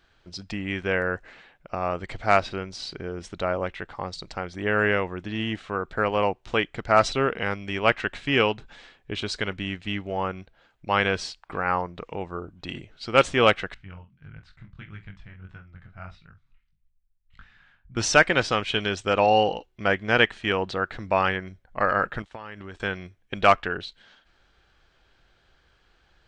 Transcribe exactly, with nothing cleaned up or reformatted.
D there. Uh, the capacitance is the dielectric constant times the area over the D for a parallel plate capacitor, and the electric field is just going to be V one minus ground over D. So that's the electric field, and it's completely contained within the capacitor. The second assumption is that all magnetic fields are combined are, are confined within inductors.